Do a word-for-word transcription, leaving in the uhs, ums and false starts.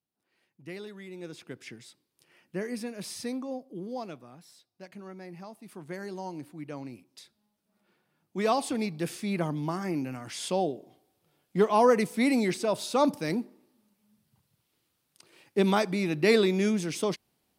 Daily reading of the Scriptures. There isn't a single one of us that can remain healthy for very long if we don't eat. We also need to feed our mind and our soul. You're already feeding yourself something. It might be the daily news or social